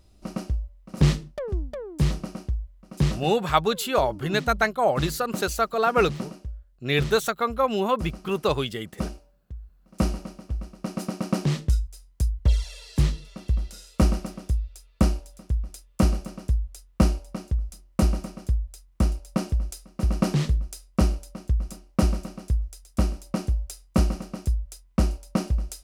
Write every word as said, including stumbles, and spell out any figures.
ମୁଁ ଭାବୁଛି ଅଭିନେତା ତାଙ୍କ ଅଡିସନ୍ ଶେଷ କଲାବେଳକୁ ନିର୍ଦ୍ଦେଶକଙ୍କ ମୁହଁ ବିକୃତ ହୋଇଯାଇଥିଲା।